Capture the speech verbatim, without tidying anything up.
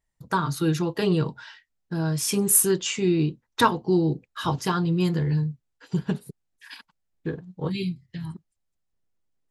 大，所以说更有呃心思去照顾好家里面的人。是，我也这样。